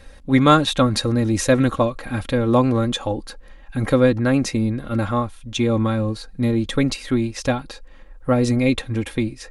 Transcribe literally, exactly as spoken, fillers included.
We marched on till nearly seven o'clock after a long lunch halt, and covered nineteen and a half geomiles, nearly twenty-three stat, rising eight hundred feet.